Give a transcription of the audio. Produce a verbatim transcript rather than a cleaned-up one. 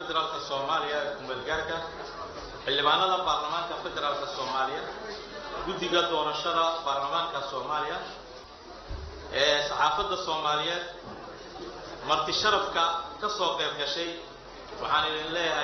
federaalka Soomaaliya ee kumeelgaarka xildhibaanada baarlamaanka federaalka Soomaaliya guddiga doorashada baarlamaanka Soomaaliya ee saxaafadda Soomaaliyeed marti sharafka ka soo qayb gashay waxaan idin leeyahay